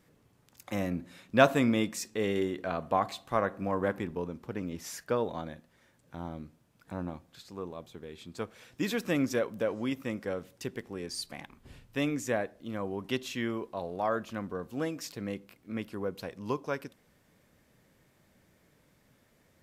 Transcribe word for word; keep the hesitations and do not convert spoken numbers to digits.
And nothing makes a uh, boxed product more reputable than putting a skull on it. Um, I don't know, just a little observation. So these are things that, that we think of typically as spam. Things that, you know, will get you a large number of links to make, make your website look like it's